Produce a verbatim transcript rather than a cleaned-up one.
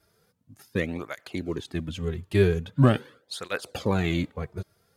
thing that that keyboardist did was really good. Right. So let's play like the